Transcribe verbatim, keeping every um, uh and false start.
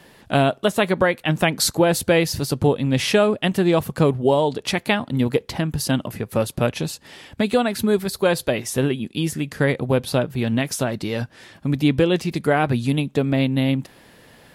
Uh, let's take a break and thank Squarespace for supporting this show. Enter the offer code WORLD at checkout and you'll get ten percent off your first purchase. Make your next move with Squarespace. They let you easily create a website for your next idea. And with the ability to grab a unique domain name,